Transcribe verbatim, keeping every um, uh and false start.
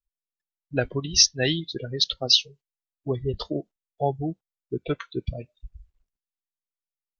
La police naïve de la Restauration voyait trop en vous le peuple de Paris.